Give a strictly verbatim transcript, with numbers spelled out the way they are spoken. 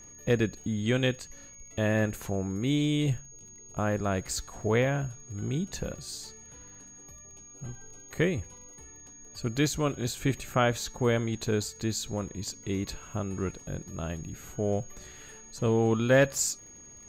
edit unit. And for me, I like square meters. Okay. So this one is fifty-five square meters. This one is eight hundred ninety-four. So let's